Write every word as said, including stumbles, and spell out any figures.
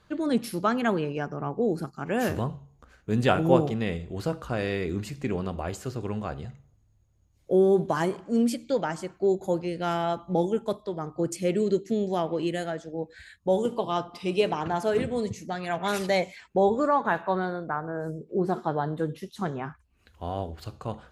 일본의 주방이라고 얘기하더라고, 오사카를. 주방? 왠지 알 것 어, 같긴 해. 오사카의 음식들이 워낙 맛있어서 그런 거 아니야? 어, 마, 음식도 맛있고, 거기가 먹을 것도 많고, 재료도 풍부하고, 이래가지고, 먹을 거가 되게 많아서 일본의 주방이라고 하는데, 먹으러 갈 거면은 나는 오사카 완전 추천이야. 아, 오사카.